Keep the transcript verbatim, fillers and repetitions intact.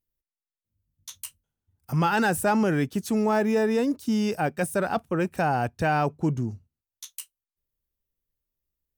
Amma ana samun rikicin wariyar yanki a ƙasar Afirka ta Kudu.